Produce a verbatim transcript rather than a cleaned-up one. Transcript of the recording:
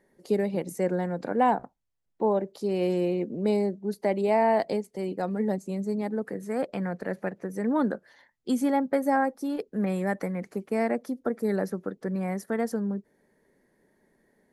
quiero ejercerla en otro lado, porque me gustaría, este, digámoslo así, enseñar lo que sé en otras partes del mundo. Y si la empezaba aquí, me iba a tener que quedar aquí porque las oportunidades fuera son muy